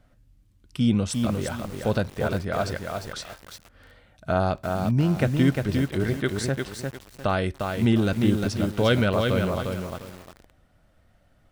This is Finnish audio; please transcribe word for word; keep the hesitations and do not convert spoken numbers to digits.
kiinnostavia, kiinnostavia potentiaalisia asiakkauksia. Ää, ää, minkä tyyppiset, tyyppiset yritykset, yritykset tai, tai millä tyyppisillä toimialalla toimivat